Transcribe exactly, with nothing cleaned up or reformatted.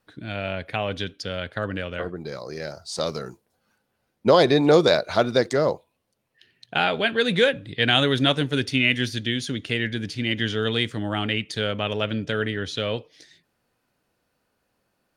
uh, college at uh, Carbondale there. Carbondale, yeah, Southern. No, I didn't know that. How did that go? Uh, went really good. You know, there was nothing for the teenagers to do, so we catered to the teenagers early from around eight to about eleven thirty or so.